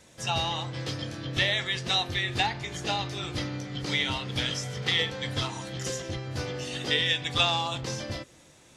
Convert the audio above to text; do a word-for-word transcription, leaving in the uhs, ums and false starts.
There is nothing that can stop them. We are the best in the clocks. In the clocks.